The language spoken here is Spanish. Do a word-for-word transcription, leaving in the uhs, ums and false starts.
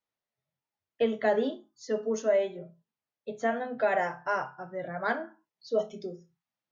El cadí se opuso a ello, echando en cara a Abderramán su actitud.